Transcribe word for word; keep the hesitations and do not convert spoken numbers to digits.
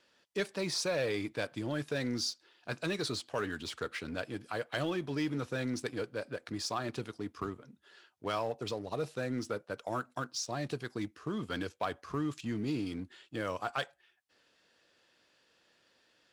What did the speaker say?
If they say that the only things, I, I think this was part of your description, that you know, I, I only believe in the things that, you know, that that can be scientifically proven. Well, there's a lot of things that that aren't aren't scientifically proven. If by proof you mean, you know, I. I